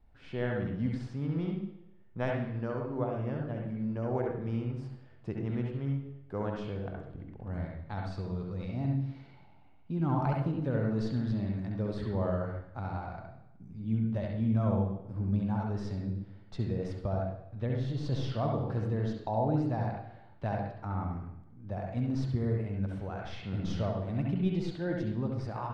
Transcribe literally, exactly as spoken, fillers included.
Share me. You've seen me. Now you know who I am. Now you know what it means to image me. Go and share that with people. Right. Absolutely. And, you know, I think there are listeners and, and those who are, uh, you that you know who may not listen to this, but there's just a struggle because there's always that, that, um, that in the spirit and in the flesh mm-hmm. and struggle. And it can be discouraging. You look and say, oh,